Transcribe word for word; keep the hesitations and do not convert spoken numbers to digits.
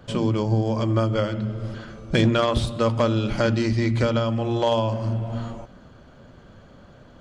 رسوله أما بعد فإن أصدق الحديث كلام الله